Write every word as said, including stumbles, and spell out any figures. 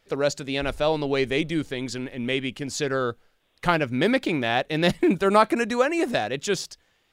the rest of the N F L and the way they do things and, and maybe consider kind of mimicking that, and then they're not going to do any of that. It just